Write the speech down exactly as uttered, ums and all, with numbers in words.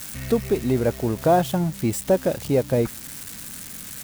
tupi librakul kashan fiestaka hiakay